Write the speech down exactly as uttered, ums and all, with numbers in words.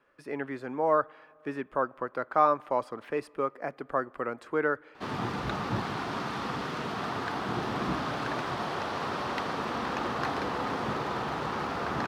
interviews and more, visit Prague Report dot com, follow us on Facebook, at The Prague Report on Twitter.